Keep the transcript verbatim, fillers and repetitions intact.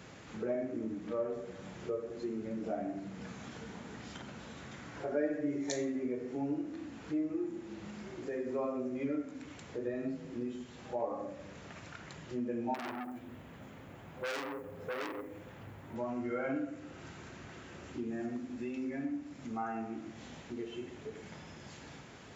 branching processing enzymes. Habitually handling a spoon is exhausting milk against this form. In the morning, say, von Yuan, in einem Singen, meine Geschichte.